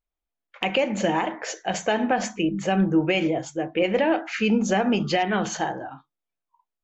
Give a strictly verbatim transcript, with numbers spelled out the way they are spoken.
Aquests arcs estan bastits amb dovelles de pedra fins a mitjana alçada.